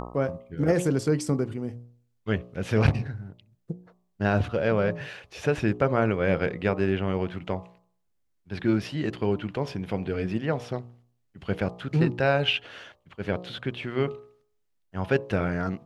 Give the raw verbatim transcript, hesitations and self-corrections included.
Ouais, Donc, euh, mais c'est les seuls qui sont déprimés. oui, bah, c'est vrai. Mais après, ouais, ça c'est pas mal, ouais, ré- garder les gens heureux tout le temps. Parce que aussi, être heureux tout le temps, c'est une forme de résilience, hein. Tu préfères toutes les Mhm. tâches, tu préfères tout ce que tu veux. Et en fait, tu as